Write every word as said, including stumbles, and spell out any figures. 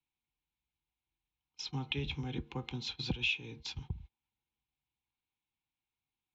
смотреть мэри поппинс возвращается